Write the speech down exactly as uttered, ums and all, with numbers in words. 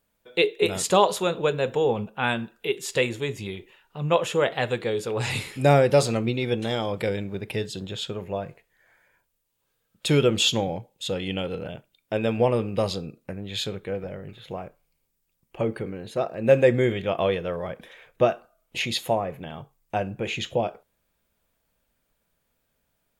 It it no. starts when, when they're born and it stays with you. I'm not sure it ever goes away. No, it doesn't. I mean, even now I go in with the kids and just sort of like, two of them snore, so you know they're there. And then one of them doesn't. And then you just sort of go there and just like poke them and that. And then they move and you're like, oh yeah, they're all right. But she's five now. and But she's quite...